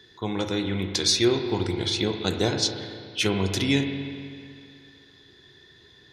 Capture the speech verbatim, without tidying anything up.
com la de ionització, coordinació, enllaç, geometria...